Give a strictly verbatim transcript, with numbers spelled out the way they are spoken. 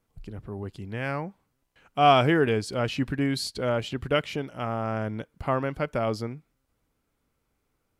Looking up her wiki now. Uh, here it is. Uh, she produced, uh, she did production on Power Man five thousand.